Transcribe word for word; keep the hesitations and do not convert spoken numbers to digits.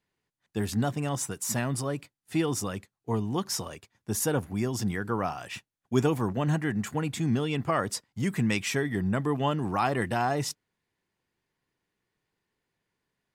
There's nothing else that sounds like, feels like, or looks like the set of wheels in your garage. With over one hundred twenty-two million parts, you can make sure your number one ride or die